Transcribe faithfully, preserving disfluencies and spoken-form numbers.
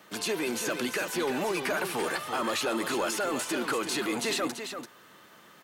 dziewięć z aplikacją Mój Carrefour, a maślany croissant tylko dziewięćdziesiąt